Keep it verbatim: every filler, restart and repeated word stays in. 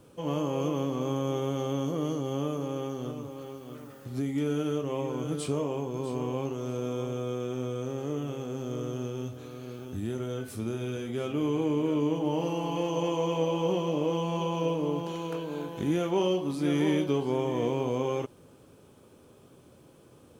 دیگه راه چاره گرفته گلوم یه بغضی دوباره